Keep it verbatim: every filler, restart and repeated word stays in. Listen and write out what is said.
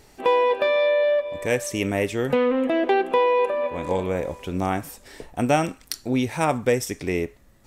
Okay, C major, going all the way up to ninth. And then we have basically